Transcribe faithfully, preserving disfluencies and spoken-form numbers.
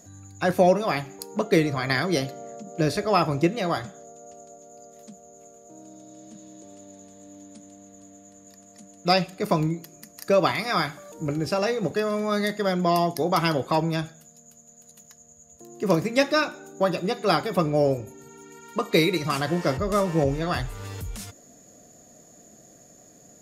iPhone đó các bạn, bất kỳ điện thoại nào cũng vậy đều sẽ có ba phần chính nha các bạn. Đây cái phần cơ bản các bạn, mình sẽ lấy một cái cái mainboard của ba hai một không nha. Cái phần thứ nhất á, quan trọng nhất là cái phần nguồn. Bất kỳ điện thoại này cũng cần có, có nguồn nha các bạn.